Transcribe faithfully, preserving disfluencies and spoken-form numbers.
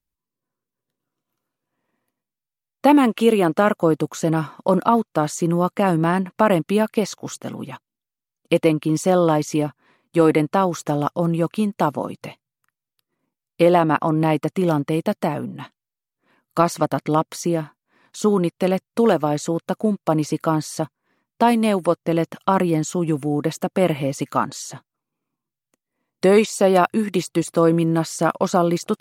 Tämän kirjan tarkoituksena on auttaa sinua käymään parempia keskusteluja, etenkin sellaisia, joiden taustalla on jokin tavoite. Elämä on näitä tilanteita täynnä. Kasvatat lapsia, suunnittelet tulevaisuutta kumppanisi kanssa tai neuvottelet arjen sujuvuudesta perheesi kanssa. Töissä ja yhdistystoiminnassa osallistut